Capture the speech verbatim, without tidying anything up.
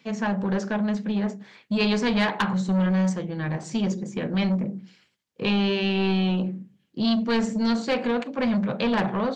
hamburguesa, de puras carnes frías, y ellos allá acostumbran a desayunar así especialmente. Eh, y pues no sé, creo que por ejemplo el arroz